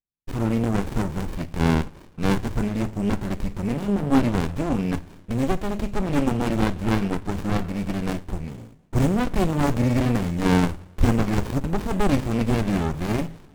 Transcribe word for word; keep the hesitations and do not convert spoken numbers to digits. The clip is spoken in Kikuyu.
Carolina Wetova kita naitapandia kuna kalikika minama mwali wa June inaweza kalikika minama mwali wa June wakozi wa girigiri na ikumi kuna mwaka ina wa girigiri na iyo kama gira kutubuka bari kuni gira liyobe